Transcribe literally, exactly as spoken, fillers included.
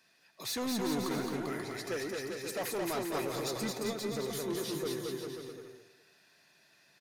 El seu involucrament, com existeix, està format per les estípules de les fulles superiors.